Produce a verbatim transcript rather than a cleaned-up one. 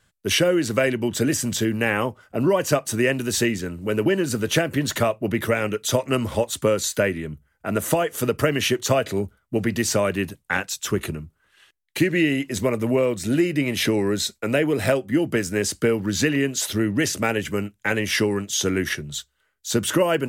The show is available to listen to now and right up to the end of the season, when the winners of the Champions Cup will be crowned at Tottenham Hotspur Stadium and the fight for the Premiership title will be decided at Twickenham. Q B E is one of the world's leading insurers, and they will help your business build resilience through risk management and insurance solutions. Subscribe